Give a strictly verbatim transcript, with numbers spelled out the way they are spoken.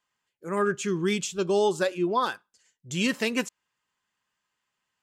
in order to reach the goals that you want? Do you think it's